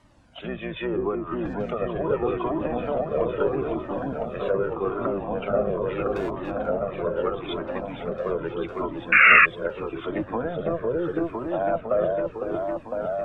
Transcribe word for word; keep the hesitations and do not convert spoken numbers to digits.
Sí, sí, sí, bueno, bueno, la jura por el común, es saber coordinar mucho más negocios de por el equipo de centrales, por eso, por eso, por eso,